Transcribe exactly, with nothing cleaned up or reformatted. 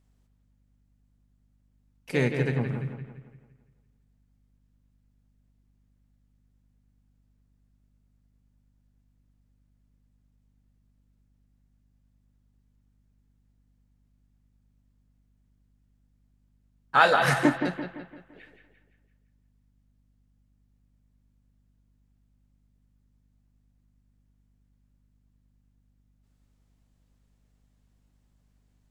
¿Qué, qué te compró? ¡Hala!